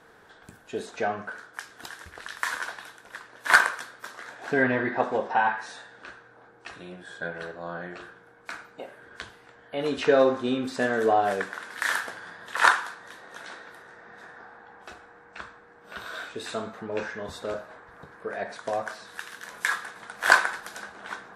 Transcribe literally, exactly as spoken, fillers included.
just junk. They're in every couple of packs. Game Center Live. Yeah. N H L Game Center Live. Just some promotional stuff for Xbox.